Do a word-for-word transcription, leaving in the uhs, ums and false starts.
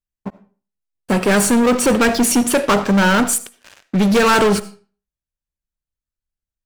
Tak já jsem v roce dva tisíce patnáct viděla roz...